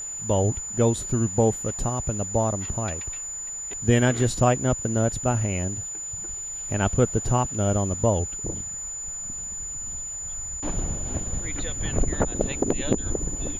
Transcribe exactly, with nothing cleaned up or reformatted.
bolt goes through both the top and the bottom pipe. Then I just tighten up the nuts by hand, and I put the top nut on the bolt. Reach up in here and I take the other